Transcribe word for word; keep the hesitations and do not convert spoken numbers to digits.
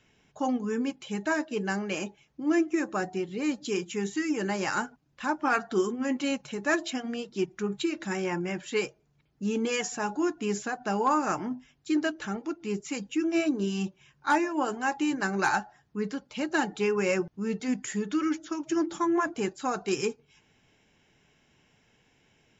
콩음이 대다기 낭내 응원교바디 레제 주수유나야 다파르투 응원제 대달 청미기 줍지 가야 맵시 이내 사고 디사다와함 진도 당부 디체 중행이 아유와 나디 낭라 위도 대단 제외 위도 주두를 속중 통마 대처디